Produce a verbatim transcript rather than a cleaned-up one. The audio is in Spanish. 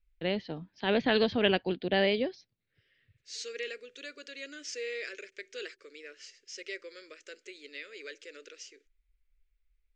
Eso. ¿Sabes algo sobre la cultura de ellos? Sobre la cultura ecuatoriana sé al respecto de las comidas. Sé que comen bastante guineo, igual que en otras ciudades.